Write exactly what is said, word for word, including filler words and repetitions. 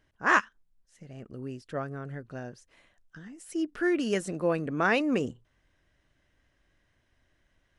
"Ah," said Aunt Louise, drawing on her gloves. "I see Prudy isn't going to mind me."